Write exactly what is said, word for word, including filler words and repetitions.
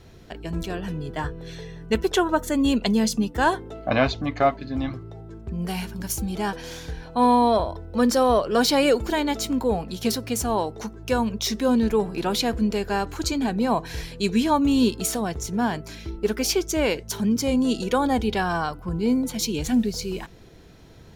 연결합니다. 네, 페트로브 박사님 안녕하십니까? 안녕하십니까, 피디님. 네, 반갑습니다. 어, 먼저 러시아의 우크라이나 침공이 계속해서 국경 주변으로 이 러시아 군대가 포진하며 이 위험이 있어 왔지만 이렇게 실제 전쟁이 일어나리라고는 사실 예상되지 않습니다.